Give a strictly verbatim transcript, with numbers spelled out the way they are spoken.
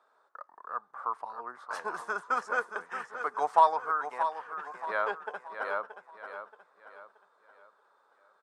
Her followers. Exactly. But go follow her. Go again. follow her. Again. Yep. Yep. Yep.